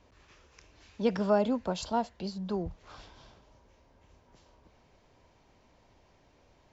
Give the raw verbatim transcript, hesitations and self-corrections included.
я говорю пошла в пизду